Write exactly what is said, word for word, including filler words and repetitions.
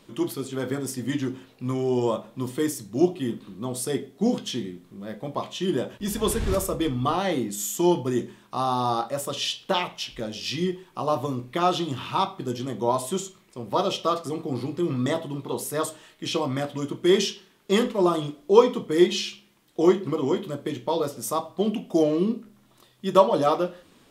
YouTube, se você estiver vendo esse vídeo no, no Facebook, não sei, curte, né, compartilha. E se você quiser saber mais sobre ah, essas táticas de alavancagem rápida de negócios, são várias táticas, é um conjunto, tem um método, um processo que chama método oito P's. Entra lá em oito P's, oito, número oito, né, P de Paulo, S de sapo ponto com e dá uma olhada.